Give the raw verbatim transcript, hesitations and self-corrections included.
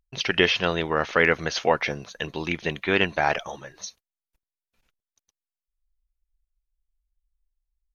traditionally were afraid of misfortunes and believed in good and bad omens.